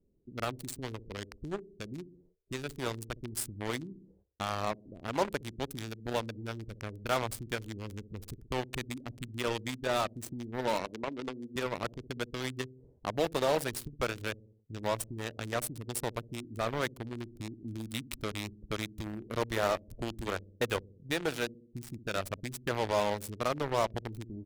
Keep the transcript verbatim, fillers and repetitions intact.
v rámci svojho projektu, tedy, tiež začínal s takým svojím a, a mám taký pocit, že bola medzi nami taká zdravá súťaživosť, že proste kto, kedy, aký diel vydá a ty si mi volal, že máme nový diel a ako tebe to ide. A bolo to naozaj super, že, že vlastne aj ja som sa dostal taký zaujímavej komunity ľudí, ktorí, ktorí tu robia v kultúre. Edo, vieme, že ty si teraz sa prisťahoval z Vranova a potom si tu